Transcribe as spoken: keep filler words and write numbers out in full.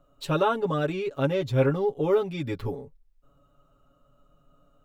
છલાંગ મારી અને ઝરણું ઓળંગી દીધું.